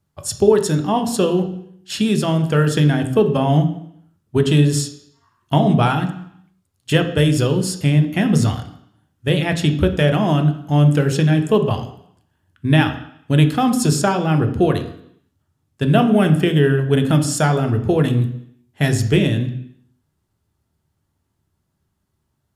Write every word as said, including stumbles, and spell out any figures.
sports. And also, she is on Thursday Night Football, which is owned by Jeff Bezos and Amazon. They actually put that on on Thursday Night Football. Now, when it comes to sideline reporting, the number one figure when it comes to sideline reporting has been